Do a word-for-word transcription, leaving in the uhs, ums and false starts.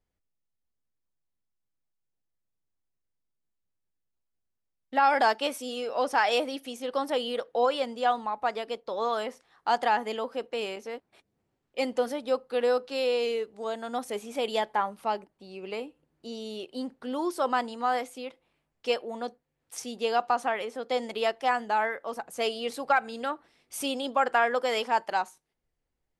La verdad que sí, o sea, es difícil conseguir hoy en día un mapa ya que todo es a través de los G P S. Entonces yo creo que, bueno, no sé si sería tan factible y incluso me animo a decir que uno, si llega a pasar eso, tendría que andar, o sea, seguir su camino sin importar lo que deja atrás.